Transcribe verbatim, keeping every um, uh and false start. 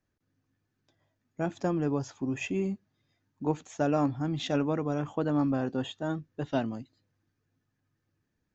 رفتم لباس فروشی، گفت سلام، همین شلوار رو برای خودمم برداشتم، بفرمایید.